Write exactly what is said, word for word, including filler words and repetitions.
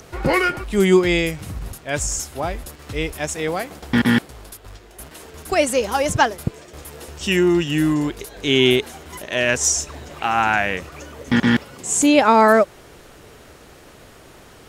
Q U A S Y A S A Y. Quasi, how you spell it? Q U A S I C R